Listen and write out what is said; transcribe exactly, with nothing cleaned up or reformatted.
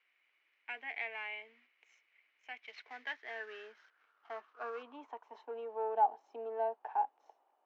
Other airlines, such as Qantas Airways, have already successfully rolled out similar cards.